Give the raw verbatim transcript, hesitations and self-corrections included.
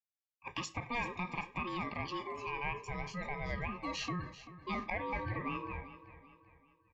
Aquesta planta tractaria els residus generats a les zones de ventilació i el canvi de corrent.